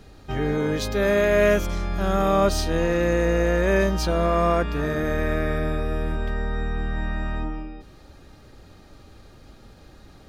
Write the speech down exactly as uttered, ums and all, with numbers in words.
Whose death our sins are dead.